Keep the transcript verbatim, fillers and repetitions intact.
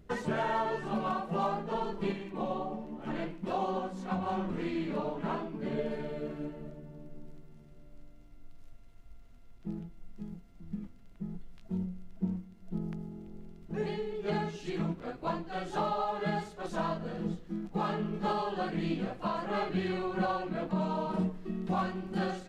Cells alla foto tipo, anem tots cap al Rio Grande. Vella xiuca, quantes hores passades, quanta alegria fa reviure el meu cor, quantes